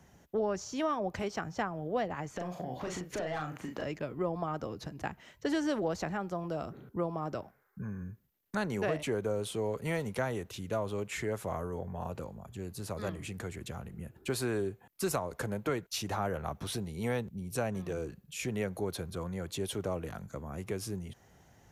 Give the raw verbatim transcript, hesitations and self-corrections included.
我希望我可以想象我未来生活会是这样子的一个 role model 的存在，这就是我想象中的 role model。嗯，那你会觉得说，因为你刚才也提到说缺乏 role model 嘛，就是至少在女性科学家里面，嗯、就是至少可能对其他人啦，不是你，因为你在你的训练过程中，你有接触到两个嘛，一个是你